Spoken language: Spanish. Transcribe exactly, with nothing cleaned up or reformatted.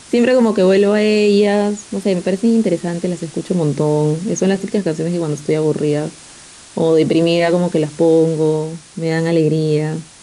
Siempre como que vuelvo a ellas, no sé, me parecen interesantes, las escucho un montón. Eh, Son las típicas canciones que cuando estoy aburrida o deprimida como que las pongo, me dan alegría.